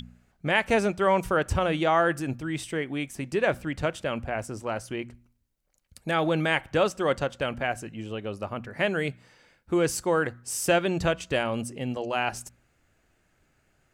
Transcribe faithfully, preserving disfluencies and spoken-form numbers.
Mac hasn't thrown for a ton of yards in three straight weeks. He did have three touchdown passes last week. Now, when Mac does throw a touchdown pass, it usually goes to Hunter Henry, who has scored seven touchdowns in the last